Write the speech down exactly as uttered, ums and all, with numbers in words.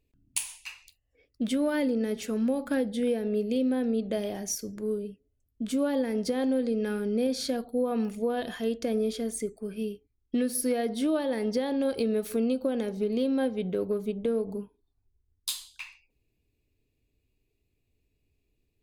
Jua linachomoka juu ya milima mida ya asubuhi. Jua la njano linaonesha kuwa mvua haitanyesha siku hii. Nusu ya jua la njano imefunikwa na vilima vidogo vidogo.